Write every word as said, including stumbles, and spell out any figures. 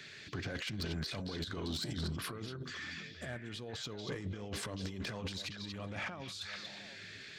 protections and in some ways goes even further. And there's also a bill from the intelligence community on the House